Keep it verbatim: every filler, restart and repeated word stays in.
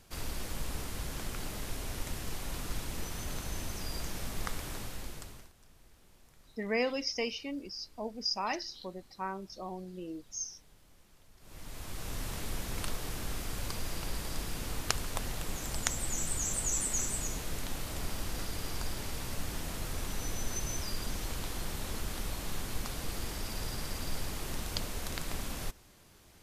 The railway station is oversized for the town's own needs.